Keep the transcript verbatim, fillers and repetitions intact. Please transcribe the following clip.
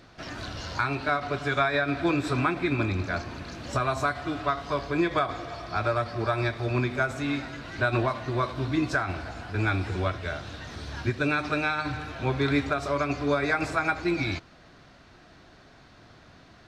Angka perceraian pun semakin meningkat. Salah satu faktor penyebab adalah kurangnya komunikasi dan waktu-waktu bincang dengan keluarga. Di tengah-tengah mobilitas orang tua yang sangat tinggi,